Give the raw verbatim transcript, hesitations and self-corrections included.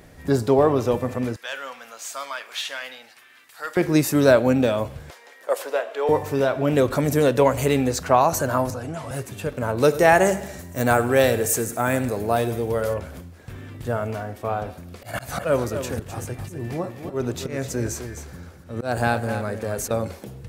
This door was open from this bedroom and the sunlight was shining perfectly through that window, or through that door, through that window, coming through the door and hitting this cross. And I was like, no, that's a trip. And I looked at it and I read, it says, I am the light of the world, John nine five. And I thought it was a trip. I was like, what were the chances of that happening like that? So